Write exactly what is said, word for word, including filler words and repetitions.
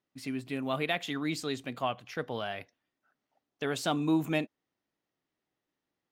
he was doing well. He'd actually recently has been called up to triple A. There was some movement